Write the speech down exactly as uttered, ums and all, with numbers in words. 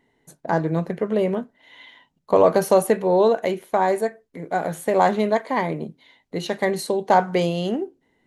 Alho não tem problema. Coloca só a cebola, aí faz a, a selagem da carne. Deixa a carne soltar bem.